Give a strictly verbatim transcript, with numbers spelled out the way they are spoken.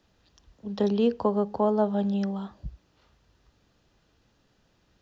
удали кока кола ванила